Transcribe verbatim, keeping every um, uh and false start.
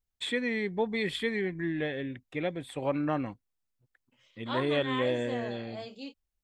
اشتري بوبي، اشتري ال- الكلاب الصغننه اللي اه، ما هي انا ال- عايزه اجيب